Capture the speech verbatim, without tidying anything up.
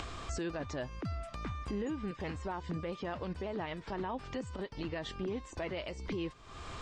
zögerte. Löwenfans warfen Becher und Bälle im Verlauf des Drittligaspiels bei der S P